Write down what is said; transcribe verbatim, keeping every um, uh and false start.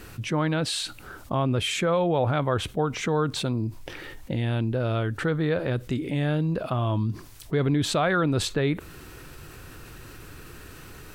join us on the show. We'll have our sports shorts and and uh, trivia at the end. Um, we have a new sire in the state.